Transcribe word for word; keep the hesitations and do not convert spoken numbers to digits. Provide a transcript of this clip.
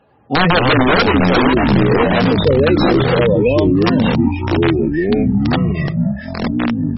I have been waiting for you here at this oasis for a long time.